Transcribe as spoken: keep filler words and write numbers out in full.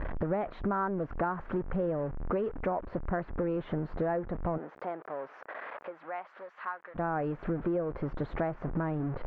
The wretched man was ghastly pale. Great drops of perspiration stood out upon his temples. His restless, haggard eyes revealed his distress of mind.